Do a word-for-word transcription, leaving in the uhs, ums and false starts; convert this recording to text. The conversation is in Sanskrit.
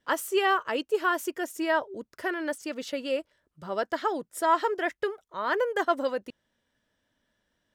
अस्य ऐतिहासिकस्य उत्खननस्य विषये भवतः उत्साहं द्रष्टुम् आनन्दः भवति।